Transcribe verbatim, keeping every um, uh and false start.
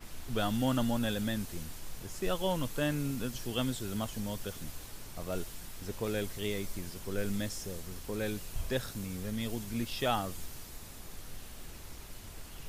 בהמון המון אלמנטים. ו-סי אר או נותן איזשהו רמז שזה משהו מאוד טכני, אבל זה כולל קריאייטיב, זה כולל מסר, זה כולל טכני ומהירות גלישה.